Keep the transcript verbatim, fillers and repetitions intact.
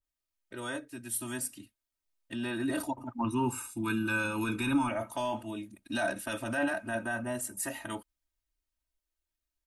روايات ديستوفيسكي. ال- الإخوة كارامازوف وال- والجريمة والعقاب وال... لا ف- فده لا ده ده ده سحر.